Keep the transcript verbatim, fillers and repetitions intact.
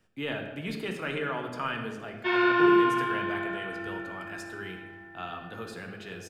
Yeah, the use case that I hear all the time is like, I believe Instagram back in the day was built on S three um, to host their images.